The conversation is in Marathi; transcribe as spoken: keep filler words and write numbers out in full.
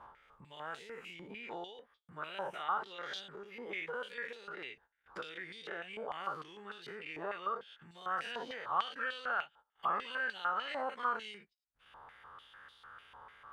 माझे सीईओ मला सात वर्षांपूर्वी एकदाच भेटले होते, तरीही त्यांनी आज रूममध्ये गेल्यावर माझ्याशी हात मिळवला आणि मला नाराज हाक मारली.